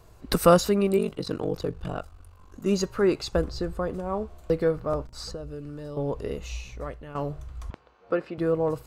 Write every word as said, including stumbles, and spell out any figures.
The first thing you need is an auto pet. These are pretty expensive right now. They go about seven mil ish right now. But if you do a lot of